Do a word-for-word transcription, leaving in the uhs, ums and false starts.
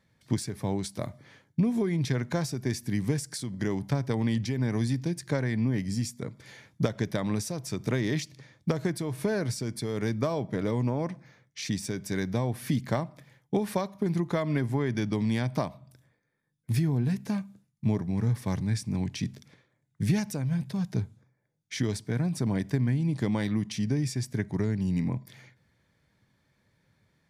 spuse Fausta. Nu voi încerca să te strivesc sub greutatea unei generozități care nu există. Dacă te-am lăsat să trăiești, dacă îți ofer să ți-o redau pe Leonor și să-ți redau fiica, o fac pentru că am nevoie de domnia ta." "Violeta?" murmură Farnes năucit. "Viața mea toată!" Și o speranță mai temeinică, mai lucidă îi se strecură în inimă.